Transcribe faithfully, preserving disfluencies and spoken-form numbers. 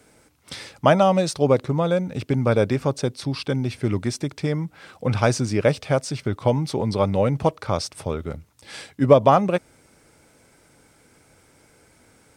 Mein Name ist Robert Kümmerlen, ich bin bei der D V Z zuständig für Logistikthemen und heiße Sie recht herzlich willkommen zu unserer neuen Podcast-Folge. Über Bahnbrechende